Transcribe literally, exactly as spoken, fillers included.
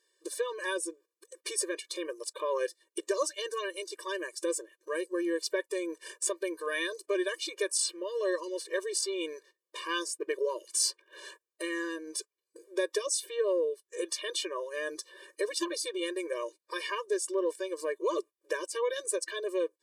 the film as a piece of entertainment, let's call it, it does end on an anticlimax, doesn't it? Right? Where you're expecting something grand, but it actually gets smaller almost every scene past the big waltz. And that does feel intentional. And every time I see the ending, though, I have this little thing of like, whoa, that's how it ends. That's kind of a